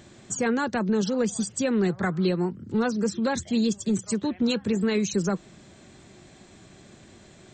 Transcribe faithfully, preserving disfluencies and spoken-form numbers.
Сионата обнажила системную проблему. У нас в государстве есть институт, не признающий закон.